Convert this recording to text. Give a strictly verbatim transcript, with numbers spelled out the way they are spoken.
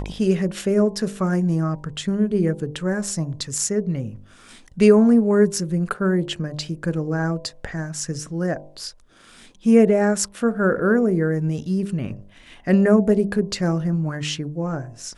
he had failed to find the opportunity of addressing to Sydney the only words of encouragement he could allow to pass his lips. He had asked for her earlier in the evening, and nobody could tell him where she was.